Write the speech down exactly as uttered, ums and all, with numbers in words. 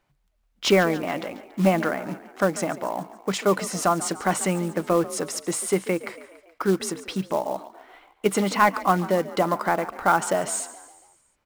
gerrymandering, for example, which focuses on suppressing the votes of specific groups of people. It's an attack on the democratic process